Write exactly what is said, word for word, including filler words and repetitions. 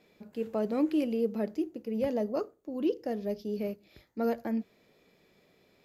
के पदों के लिए भर्ती प्रक्रिया लगभग पूरी कर रखी है, मगर